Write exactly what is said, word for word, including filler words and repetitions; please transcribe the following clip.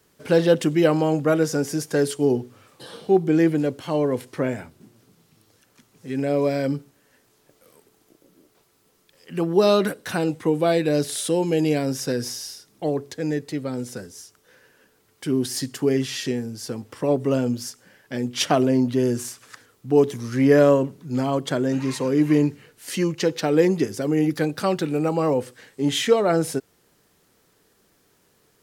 Pleasure to be among brothers and sisters who who believe in the power of prayer. You know, um, the world can provide us so many answers, alternative answers to situations and problems and challenges, both real now challenges or even future challenges. I mean, you can count on the number of insurances